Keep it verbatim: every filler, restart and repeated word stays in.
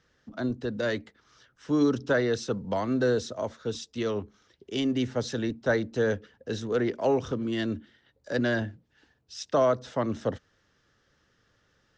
in te duik, voertuie se bande is afgesteel en die fasiliteite is oor die algemeen in 'n staat van ver